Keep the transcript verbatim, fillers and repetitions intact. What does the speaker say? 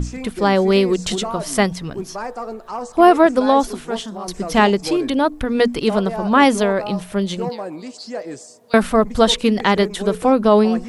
to fly away with Chichakov's sentiments. However, the laws of Russian hospitality do not permit the Ivanov a miser infringing. Wherefore, Plushkin added to the foregoing